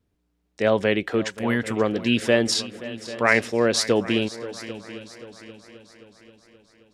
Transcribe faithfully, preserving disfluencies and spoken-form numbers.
The elevated Coach Boyer to run the defense. Brian Flores still being